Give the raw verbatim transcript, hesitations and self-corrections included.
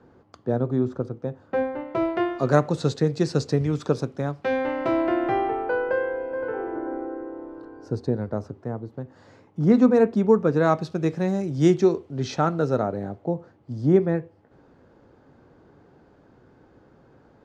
Piano को use कर सकते हैं। अगर आपको सस्टेन चाहिए, सस्टेन यूज़ कर सकते हैं आप, सस्टेन हटा सकते हैं आप इसमें। ये जो मेरा कीबोर्ड बज रहा है आप इसमें देख रहे हैं, ये जो निशान नज़र आ रहे हैं आपको, ये मैं